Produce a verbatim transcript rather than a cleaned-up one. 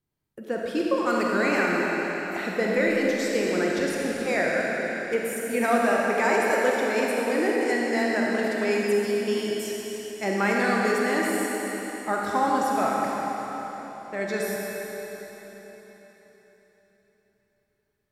The people on the gram have been very interesting when I just compare. It's, you know, the, the guys that lift weights, the women and men that lift weights, eat meat, and mind their own business are calm as fuck. They're just